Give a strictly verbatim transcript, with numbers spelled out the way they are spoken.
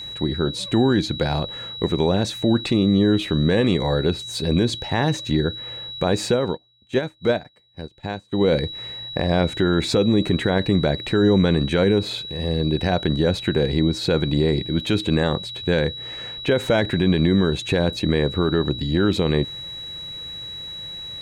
We heard stories about over the last fourteen years from many artists, and this past year by several. Jeff Beck has passed away after suddenly contracting bacterial meningitis, and it happened yesterday. He was seventy-eight. It was just announced today. Jeff factored into numerous chats you may have heard over the years on a